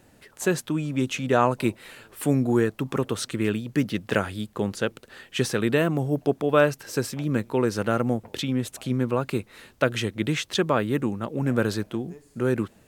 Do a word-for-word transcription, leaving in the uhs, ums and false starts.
Cestují větší dálky. Funguje tu proto skvělý, byť drahý koncept, že se lidé mohou popovést se svými koly zadarmo příměstskými vlaky. Takže když třeba jedu na univerzitu, dojedu